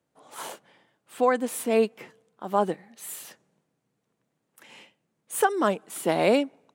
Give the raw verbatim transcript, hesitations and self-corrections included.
for the sake of others. Some might say,